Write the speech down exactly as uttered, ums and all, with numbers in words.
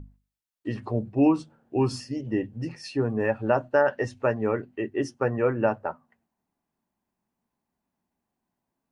Il compose aussi des dictionnaires latin-espagnol et espagnol-latin.